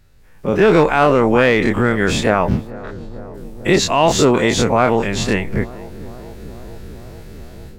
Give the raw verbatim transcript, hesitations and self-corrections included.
but they'll go out of their way to groom your scalp. It's also a survival instinct.